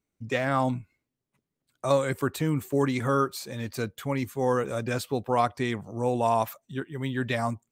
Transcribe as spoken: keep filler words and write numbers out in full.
down. Oh, if we're tuned forty hertz and it's a twenty-four uh, decibel per octave roll off, you're, I mean, you're down